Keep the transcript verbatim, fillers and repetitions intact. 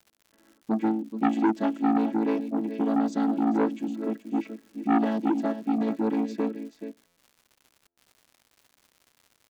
Bugün Dicle takvime göre on iki Ramazan bin dört yüz kırk bir, miladi takvime göre ise